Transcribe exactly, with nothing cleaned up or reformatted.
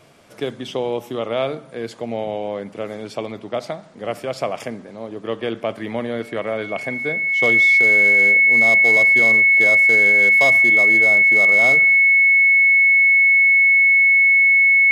Que piso Ciudad Real es como entrar en el salón de tu casa gracias a la gente, ¿no? Yo creo que el patrimonio de Ciudad Real es la gente. Sois eh, una población que hace fácil la vida en Ciudad Real.